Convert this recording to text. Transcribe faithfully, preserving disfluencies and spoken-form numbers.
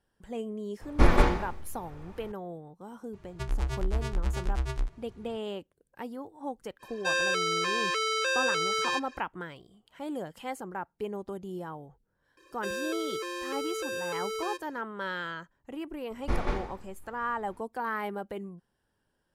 เพลงนี้ขึ้นมาสำหรับสองเปียโนก็คือเป็นสองคนเล่นเนาะสำหรับเด็กๆอายุ หกเจ็ด ขวบอะไรอย่างนี้ตอนหลังเนี่ยเขาเอามาปรับใหม่ให้เหลือแค่สำหรับเปียโนตัวเดียวก่อนที่ท้ายที่สุดแล้วก็จะนำมาเรียบเรียงให้กับวงออร์เคสตราแล้วก็กลายมาเป็น